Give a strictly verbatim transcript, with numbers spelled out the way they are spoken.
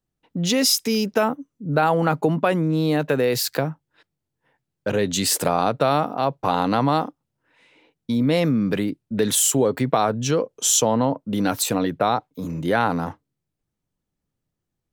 gestita da una compagnia tedesca, registrata a Panama. I membri del suo equipaggio sono di nazionalità indiana.